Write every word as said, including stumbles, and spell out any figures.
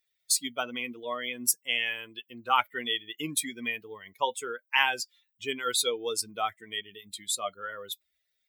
rescued by the Mandalorians and indoctrinated into the Mandalorian culture, as Jyn Erso was indoctrinated into Saw Gerrera's